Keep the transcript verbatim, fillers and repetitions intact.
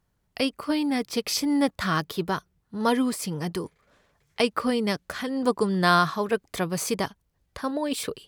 ꯑꯩꯈꯣꯏꯅ ꯆꯦꯛꯁꯤꯟꯅ ꯊꯥꯈꯤꯕ ꯃꯔꯨꯁꯤꯡ ꯑꯗꯨ ꯑꯩꯈꯣꯏꯅ ꯈꯟꯕꯒꯨꯝꯅ ꯍꯧꯔꯛꯇ꯭ꯔꯕꯁꯤꯗ ꯊꯃꯣꯏ ꯁꯣꯛꯏ ꯫